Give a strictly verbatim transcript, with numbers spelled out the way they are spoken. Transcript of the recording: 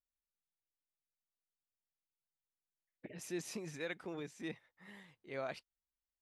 Pra ser sincero com você, eu acho.